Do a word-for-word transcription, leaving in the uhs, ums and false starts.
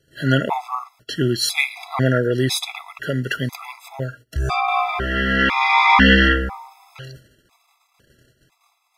and then over to C. When I released it, it would come between three and four.